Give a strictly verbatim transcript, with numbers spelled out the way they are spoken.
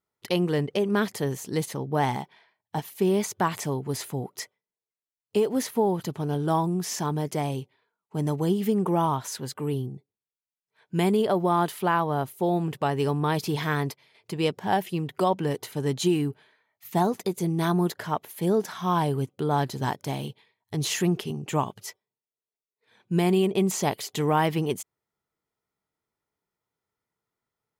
England, it matters little where, a fierce battle was fought. It was fought upon a long summer day, when the waving grass was green. Many a wild flower formed by the almighty hand to be a perfumed goblet for the dew, felt its enamelled cup filled high with blood that day, and shrinking dropped. Many an insect deriving its